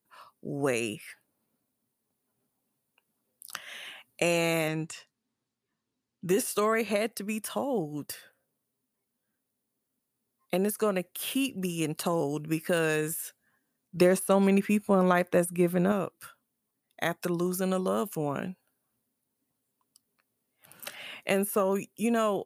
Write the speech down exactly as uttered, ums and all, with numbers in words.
way. And this story had to be told. And it's going to keep being told because there's so many people in life that's giving up after losing a loved one. And so, you know,